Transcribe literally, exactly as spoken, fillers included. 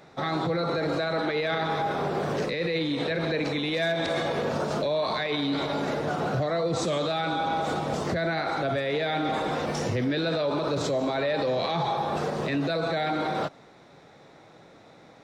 waxaan kula dardaarmayaa inay dardargeliyaan oo ay hore u socdaan kana dhabeeyaan himilada ummadda Soomaaliyeed oo ah in dalkan